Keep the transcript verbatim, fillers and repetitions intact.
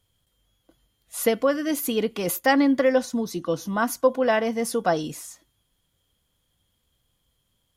Se puede decir que están entre los músicos más populares de su país.